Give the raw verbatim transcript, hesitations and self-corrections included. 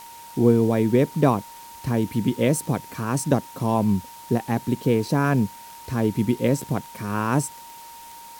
ดับเบิลยู ดับเบิลยู ดับเบิลยู ดอท ไทย พี บี เอส พอดแคสต์ ดอท คอม และแอปพลิเคชัน Thai พี บี เอส Podcast